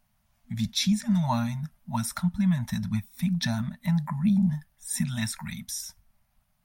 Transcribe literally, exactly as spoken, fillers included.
The cheese and wine was complemented with fig jam and green, seedless grapes.